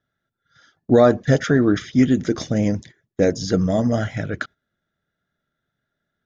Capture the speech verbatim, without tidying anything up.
Rod Petrie refuted the claim that Zemmama had a